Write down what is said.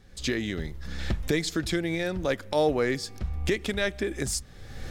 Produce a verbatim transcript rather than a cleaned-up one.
Jay Ewing. Thanks for tuning in. Like always, get connected and